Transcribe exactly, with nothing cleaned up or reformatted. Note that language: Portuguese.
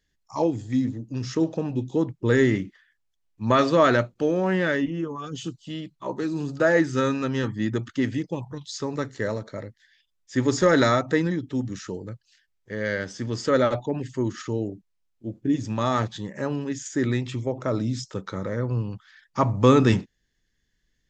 ao vivo, um show como o do Coldplay, mas olha, põe aí, eu acho que talvez uns dez anos na minha vida, porque vi com a produção daquela, cara. Se você olhar, tem no YouTube o show, né? É, se você olhar como foi o show, o Chris Martin é um excelente vocalista, cara. É um, a banda